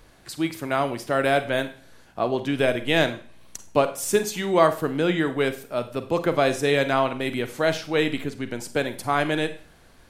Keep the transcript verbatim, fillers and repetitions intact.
Six weeks from now when we start Advent, uh, we'll do that again. But since you are familiar with uh, the book of Isaiah now in maybe a fresh way because we've been spending time in it,